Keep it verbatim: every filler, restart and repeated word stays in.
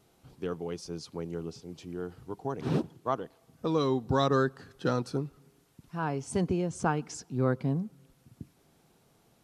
their voices when you're listening to your recording. Broderick. Hello, Broderick Johnson. Hi, Cynthia Sykes Yorkin.